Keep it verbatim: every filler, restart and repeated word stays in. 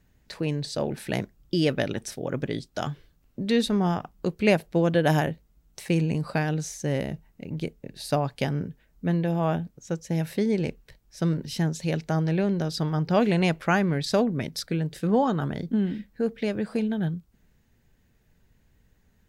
Twin Soul Flame är väldigt svår att bryta. Du som har upplevt både det här tvillingsjäls eh, g- saken, men du har så att säga Filip som känns helt annorlunda, som antagligen är primary soulmate, skulle inte förvåna mig. Mm. Hur upplever du skillnaden?